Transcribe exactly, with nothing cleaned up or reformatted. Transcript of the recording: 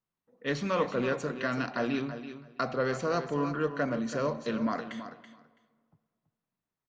Es una localidad cercana a Lille, atravesada por un río canalizado, el Mark.